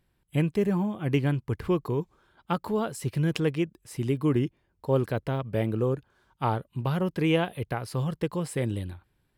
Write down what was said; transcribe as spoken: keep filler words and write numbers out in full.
ᱮᱱᱛᱮᱨᱮᱦᱚᱸ ᱟᱹᱰᱤᱜᱟᱱ ᱯᱟᱹᱴᱷᱣᱟᱹ ᱠᱚ ᱟᱠᱚᱣᱟᱜ ᱥᱤᱠᱷᱱᱟᱹᱛ ᱞᱟᱹᱜᱤᱫ ᱥᱤᱞᱤᱜᱩᱲᱤ, ᱠᱚᱞᱠᱟᱛᱟ, ᱵᱮᱝᱜᱟᱞᱳᱨ ᱟᱨ ᱵᱷᱟᱨᱚᱛ ᱨᱮᱭᱟᱜ ᱮᱴᱟᱜ ᱥᱚᱦᱚᱨ ᱛᱮᱠᱚ ᱥᱮᱱ ᱞᱮᱱᱟ ᱾